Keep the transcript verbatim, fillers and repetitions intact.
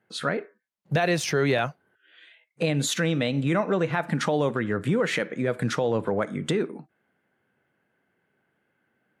right? That is true, yeah. In streaming, you don't really have control over your viewership, but you have control over what you do.